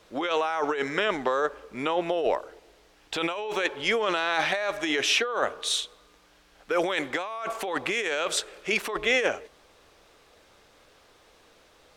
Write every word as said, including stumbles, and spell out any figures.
will I remember no more. To know that you and I have the assurance that when God forgives, He forgives.